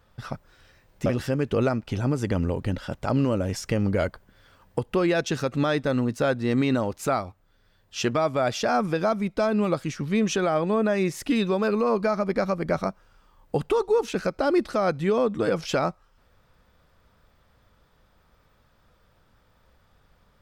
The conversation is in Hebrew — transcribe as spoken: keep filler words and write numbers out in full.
מלחמת עולם, כי למה זה גם לא הוגן? חתמנו על ההסכם גג. אותו יד שחתמה איתנו מצד ימין האוצר, שבא ועשב ורב איתנו על החישובים של הארנונה העסקית, ואומר לא, ככה וככה וככה. אותו גוף שחתם איתך, הדיוד לא יבשה,